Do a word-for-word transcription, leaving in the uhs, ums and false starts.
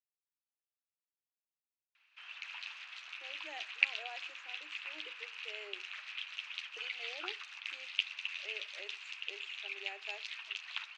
Pois é, não, eu acho isso um absurdo, porque primeiro que esses familiares acham